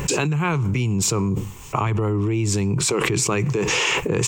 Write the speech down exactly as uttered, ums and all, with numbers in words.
And there have been some eyebrow-raising circuits like the uh,